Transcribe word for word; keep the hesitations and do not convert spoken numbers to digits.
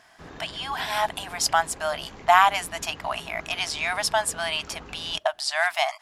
But you have a responsibility. That is the takeaway here. It is your responsibility to be observant